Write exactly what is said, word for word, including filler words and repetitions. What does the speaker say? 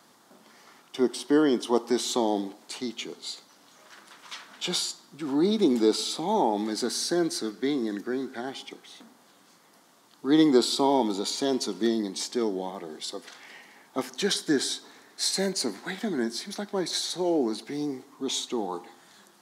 to experience what this psalm teaches. Just reading this psalm is a sense of being in green pastures. Reading this psalm is a sense of being in still waters, of, of just this sense of, wait a minute, it seems like my soul is being restored.